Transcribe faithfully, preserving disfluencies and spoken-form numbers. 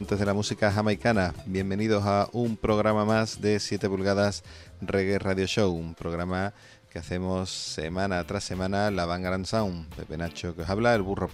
De la música jamaicana, bienvenidos a un programa más de siete pulgadas Reggae Radio Show, un programa que hacemos semana tras semana la Vanguard Sound. Pepe Nacho que os habla, el burro